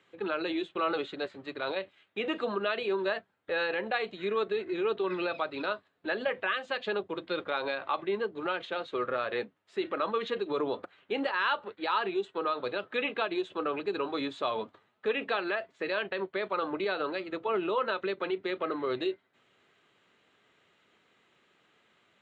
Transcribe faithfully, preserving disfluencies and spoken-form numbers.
நல்ல யூஸ்ஃபுல்லான விஷயம் தான் செஞ்சுக்கிறாங்க. இதுக்கு முன்னாடி இவங்க ரெண்டாயிரத்தி இருபது இருபத்தி ஒண்ணுல பாத்தீங்கன்னா நல்ல டிரான்சாக்ஷனை கொடுத்துருக்காங்க அப்படின்னு குணால் ஷா சொல்றாரு. சரி, இப்ப நம்ம விஷயத்துக்கு வருவோம். இந்த ஆப் யார் யூஸ் பண்ணுவாங்க பாத்தீங்கன்னா கிரெடிட் கார்டு யூஸ் பண்றவங்களுக்கு இது ரொம்ப யூஸ் ஆகும். கிரெடிட் கார்டில் சரியான டைம் பே பண்ண முடியாதவங்க இது போல லோன் அப்ளை பண்ணி பே பண்ணும்பொழுது